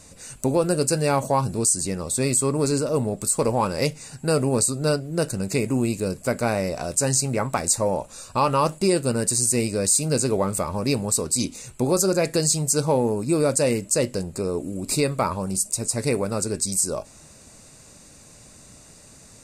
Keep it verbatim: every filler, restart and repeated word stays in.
不过那个真的要花很多时间哦，所以说如果这只恶魔不错的话呢，诶，那如果是那那可能可以录一个大概呃占星两百抽哦。好，然后第二个呢就是这一个新的这个玩法哈、哦，猎魔手记。不过这个在更新之后又要再再等个五天吧哈、哦，你才才可以玩到这个机制哦。